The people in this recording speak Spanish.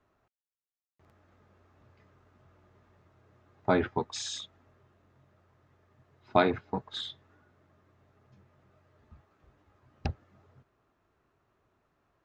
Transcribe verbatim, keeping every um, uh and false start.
Firefox. Firefox.